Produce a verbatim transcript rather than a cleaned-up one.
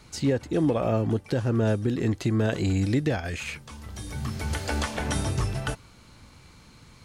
امرأة متهمة بالانتماء لداعش.